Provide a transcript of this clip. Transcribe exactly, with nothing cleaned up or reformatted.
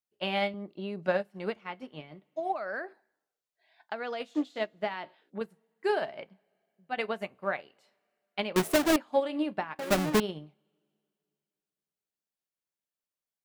and you both knew it had to end, or a relationship that was good, but it wasn't great, and it was simply holding you back from being